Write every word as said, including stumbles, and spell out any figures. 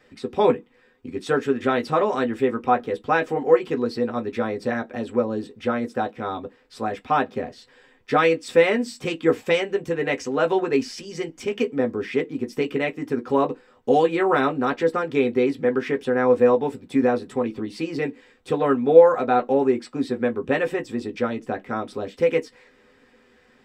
week's opponent. You can search for the Giants Huddle on your favorite podcast platform, or you can listen on the Giants app as well as giants.com slash podcasts. Giants fans, take your fandom to the next level with a season ticket membership. You can stay connected to the club all year round, not just on game days. Memberships are now available for the two thousand twenty-three season. To learn more about all the exclusive member benefits, visit giants.com slash tickets.